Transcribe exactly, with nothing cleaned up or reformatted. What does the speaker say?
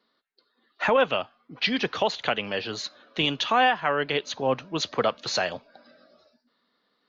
However, due to cost-cutting measures, the entire Harrogate squad was put up for sale.